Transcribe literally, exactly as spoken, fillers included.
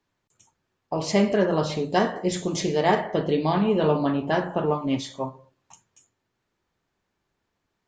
El centre de la ciutat és considerat Patrimoni de la Humanitat per la Unesco.